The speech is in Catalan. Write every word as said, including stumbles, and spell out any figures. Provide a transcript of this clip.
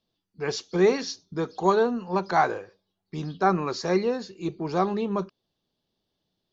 Després decoren la cara, pintant les celles i posant-li maquillatge.